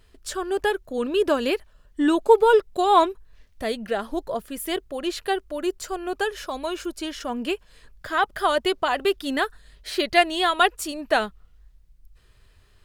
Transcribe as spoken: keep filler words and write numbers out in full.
পরিচ্ছন্নতার কর্মীদলের লোকবল কম, তাই গ্রাহক অফিসের পরিষ্কার পরিচ্ছন্নতার সময়সূচীর সঙ্গে খাপ খাওয়াতে পারবে কিনা সেটা নিয়ে আমার চিন্তা।